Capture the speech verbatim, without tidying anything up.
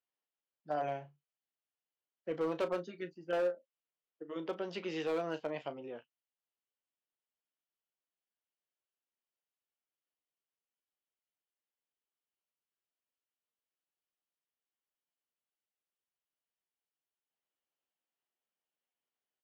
Dale. Le pregunto a Panchi que si sabe. Le pregunto a Panchi que si sabe dónde está mi familia.